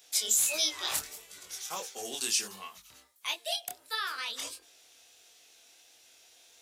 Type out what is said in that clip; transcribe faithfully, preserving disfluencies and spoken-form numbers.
She's sleeping. How old is your mom? I think five.